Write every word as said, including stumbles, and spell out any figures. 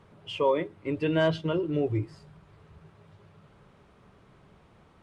showing international movies.